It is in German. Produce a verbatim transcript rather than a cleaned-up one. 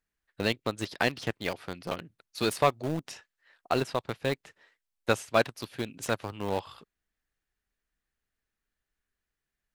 Da denkt man sich, eigentlich hätten die aufhören sollen. So, es war gut, alles war perfekt. Das weiterzuführen ist einfach nur noch